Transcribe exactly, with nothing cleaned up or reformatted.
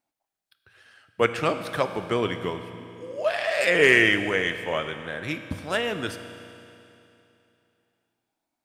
But Trump's culpability goes way, way farther than that. He planned this